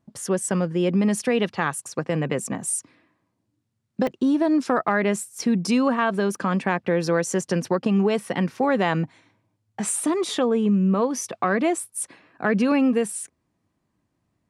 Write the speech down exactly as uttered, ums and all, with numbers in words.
helps with some of the administrative tasks within the business. But even for artists who do have those contractors or assistants working with and for them, essentially most artists are doing this